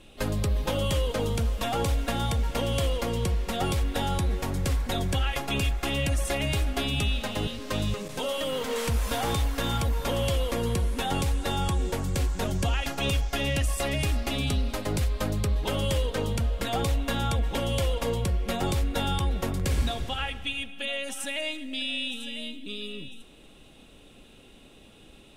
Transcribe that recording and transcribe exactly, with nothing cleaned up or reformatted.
Sem mim.